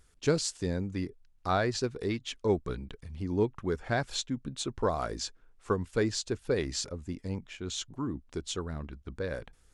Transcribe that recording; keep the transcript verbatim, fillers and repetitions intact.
Just then the eyes of H. opened, and he looked with half-stupid surprise from face to face of the anxious group that surrounded the bed.